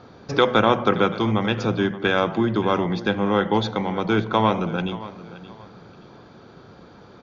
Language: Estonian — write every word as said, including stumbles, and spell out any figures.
Eesti operaator peab tundma metsatüüpe ja puiduvarumistehnoloogia oskama oma tööd kavandada ning